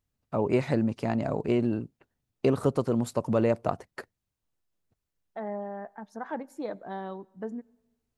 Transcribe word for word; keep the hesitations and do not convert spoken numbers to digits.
او ايه حلمك يعني، او ايه ال... ايه الخطط المستقبلية بتاعتك؟ آه، انا بصراحه نفسي ابقى بزنس